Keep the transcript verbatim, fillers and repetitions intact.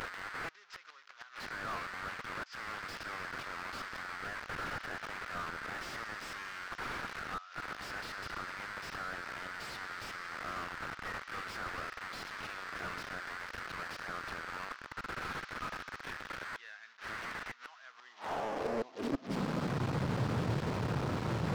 It didn't take away from the atmosphere at all. Like the rest of the room still like was mostly kind of lit. I think um, as soon as the uh, sessions coming in this time, and as soon as the um, it goes out, what Mister King comes back and it comes right down to the room. Yeah, and, and not every room.